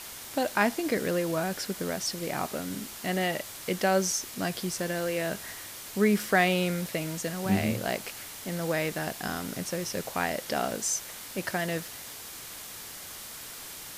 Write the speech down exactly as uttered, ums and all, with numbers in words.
But I think it really works with the rest of the album, and it it does, like you said earlier, reframe things in a way, mm-hmm. like in the way that um, It's Oh So Quiet does. It kind of